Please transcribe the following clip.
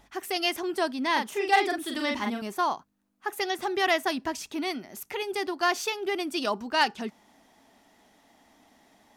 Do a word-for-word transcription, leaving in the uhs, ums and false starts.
학생의 성적이나 출결 점수 등을 반영해서 학생을 선별해서 입학시키는 스크린 제도가 시행되는지 여부가 결